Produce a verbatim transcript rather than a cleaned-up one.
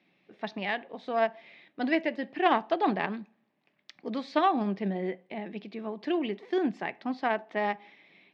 fascinerad. Och så, men då vet jag att vi pratade om den. Och då sa hon till mig, eh, vilket ju var otroligt fint sagt. Hon sa att eh,